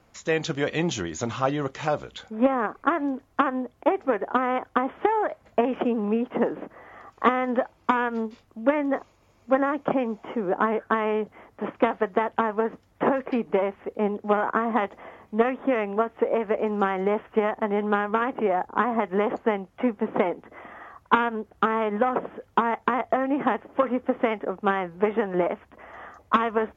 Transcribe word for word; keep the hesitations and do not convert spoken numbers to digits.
extent of your injuries and how you recovered. Yeah, um, um, Edward, I, I fell eighteen metres, and um, when when I came to, I, I discovered that I was totally deaf. In well, I had no hearing whatsoever in my left ear, and in my right ear, I had less than two percent. Um, I lost. I, I only had forty percent of my vision left. I was